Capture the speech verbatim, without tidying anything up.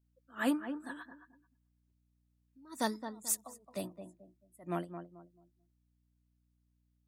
I know that. Mother loves old things, said Molly.